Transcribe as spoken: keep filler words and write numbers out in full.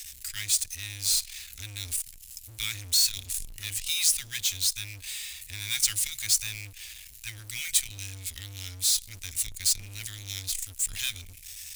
Christ is enough by himself. If he's the richest, then, and that's our focus, then, then we're going to live our lives with that focus and live our lives for, for heaven.